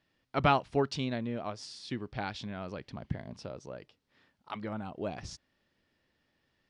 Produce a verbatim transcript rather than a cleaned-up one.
about fourteen, I knew I was super passionate. I was like to my parents, I was like, I'm going out west.